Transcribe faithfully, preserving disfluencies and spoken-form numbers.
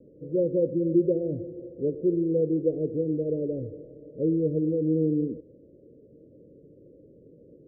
محدثة بدعة وكل بدعة ضلالة. أيها المؤمنون،